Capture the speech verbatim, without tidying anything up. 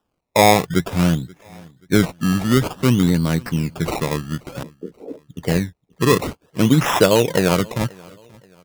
all the time. It's easiest for me and my team to sell you texts, okay? It is. And we sell a lot of texts